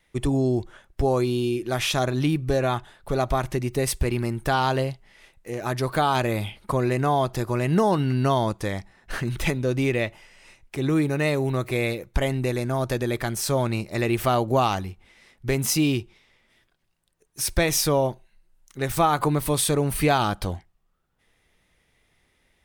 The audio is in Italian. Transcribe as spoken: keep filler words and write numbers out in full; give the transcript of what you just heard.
tu puoi lasciare libera quella parte di te sperimentale, eh, a giocare con le note, con le non note. Intendo dire che lui non è uno che prende le note delle canzoni e le rifà uguali, bensì spesso le fa come fossero un fiato.